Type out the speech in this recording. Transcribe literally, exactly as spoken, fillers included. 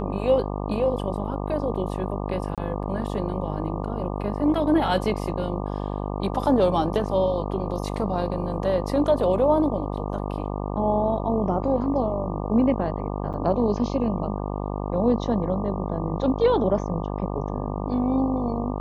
이어, 이어져서 학교에서도 즐겁게 잘 보낼 수 있는 거 아닌가? 이렇게 생각은 해. 아직 지금 입학한 지 얼마 안 돼서 좀 더 지켜봐야겠는데 지금까지 어려워하는 건 없어, 딱히. 어, 어, 나도 한번 고민해봐야 되겠다. 나도 사실은 막 영어 유치원 이런 데보다는 좀 뛰어놀았으면 좋겠거든. 음.